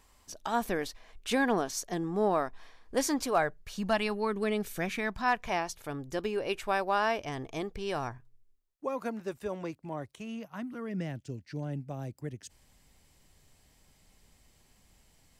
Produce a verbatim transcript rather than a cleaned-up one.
authors, journalists, and more. Listen to our Peabody Award-winning Fresh Air podcast from W H Y Y and N P R. Welcome to the Film Week Marquee. I'm Larry Mantle, joined by critics.